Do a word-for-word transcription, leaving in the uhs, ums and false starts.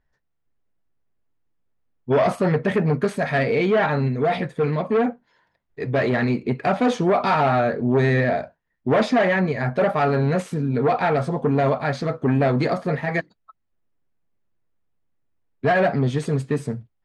هو اصلا متاخد من قصه حقيقيه عن واحد في المافيا، بقى يعني اتقفش ووقع ووشى، يعني اعترف على الناس اللي وقع العصابه كلها، وقع الشبكه كلها، ودي اصلا حاجه. لا لا، مش جيسون ستيسن.